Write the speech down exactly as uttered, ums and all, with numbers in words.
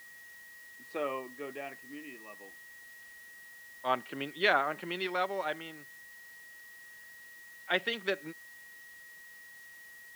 So go down to community level. On commun yeah, on community level, I mean, I think that